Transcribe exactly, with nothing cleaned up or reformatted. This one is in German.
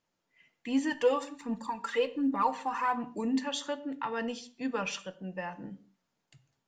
Diese dürfen vom konkreten Bauvorhaben unterschritten, aber nicht überschritten werden.